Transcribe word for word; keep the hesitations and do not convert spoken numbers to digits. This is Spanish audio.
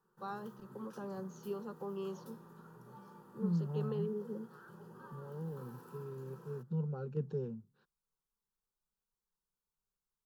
Estoy como tan ansiosa con eso. No sé qué me No, dicen. no, es que es normal que te,